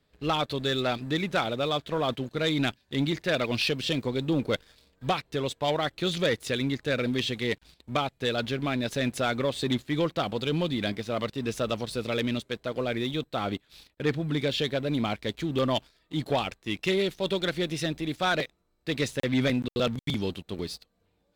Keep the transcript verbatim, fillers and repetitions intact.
lato del, dell'Italia, dall'altro lato Ucraina e Inghilterra con Shevchenko che dunque batte lo spauracchio Svezia, l'Inghilterra invece che batte la Germania senza grosse difficoltà, potremmo dire, anche se la partita è stata forse tra le meno spettacolari degli ottavi. Repubblica Ceca, Danimarca chiudono i quarti. Che fotografia ti senti di fare, te che stai vivendo dal vivo tutto questo?